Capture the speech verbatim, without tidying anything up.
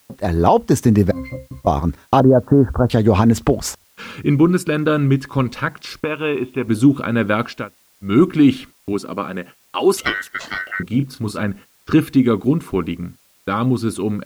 erlaubt ist in diversen Verfahren. A D A C-Sprecher Johannes Boos. In Bundesländern mit Kontaktsperre ist der Besuch einer Werkstatt möglich. Wo es aber eine Ausgangsbeschränkung gibt, muss ein triftiger Grund vorliegen. Da muss es um